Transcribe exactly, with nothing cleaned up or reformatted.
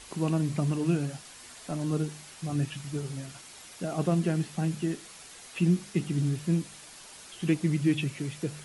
kullanan insanlar oluyor ya. Ben onları ben nefret ediyorum yani. Ya adam gelmiş sanki film ekibindesin, sürekli video çekiyor işte.